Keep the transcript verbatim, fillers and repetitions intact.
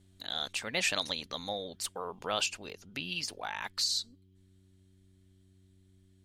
Uh, traditionally, the molds were brushed with beeswax.